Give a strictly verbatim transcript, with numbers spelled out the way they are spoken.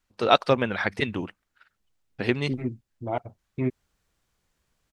اكتر من الحاجتين دول. فاهمني؟ مم. معاك.